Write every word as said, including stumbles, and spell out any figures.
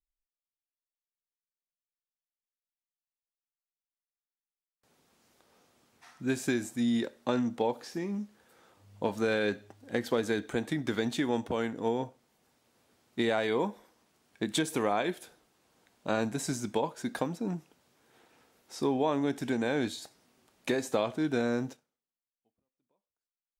This is the unboxing of the X Y Z Printing DaVinci one point oh A I O. It just arrived and this is the box it comes in. So what I'm going to do now is get started and